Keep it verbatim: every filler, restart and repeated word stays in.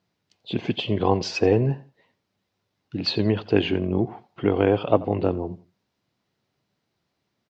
Ce fut une grande scène, ils se mirent à genoux, pleurèrent abondamment.